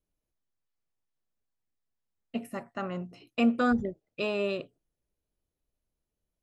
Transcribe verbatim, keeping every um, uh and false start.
Exactamente. Entonces, eh,